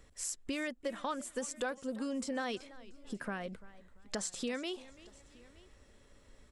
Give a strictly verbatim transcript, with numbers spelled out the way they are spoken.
"Spirit that haunts this dark lagoon tonight," he cried, "dost hear me?"